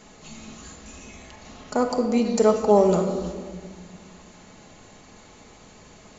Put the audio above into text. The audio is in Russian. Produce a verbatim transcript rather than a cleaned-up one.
как убить дракона